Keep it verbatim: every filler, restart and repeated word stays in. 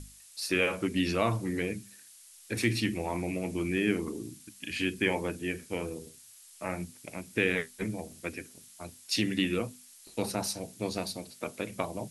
C'est un peu bizarre, mais effectivement, à un moment donné, euh, j'étais, on va dire, euh, un, un T M, on va dire un team leader dans un, cen- dans un centre d'appel, pardon.